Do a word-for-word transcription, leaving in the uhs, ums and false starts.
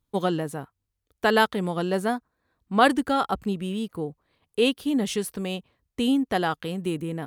مغلظہ طلاق مغلظہ مرد کا اپنی بیوی کو ایک ہی نشست میں تین طلاقیں دے دینا۔